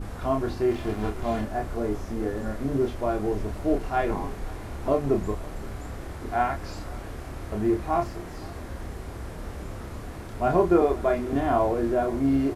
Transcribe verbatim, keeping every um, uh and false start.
conversation we're calling ecclesia in our English Bible is the full title of the book, Acts of the Apostles. My hope, though, by now is that we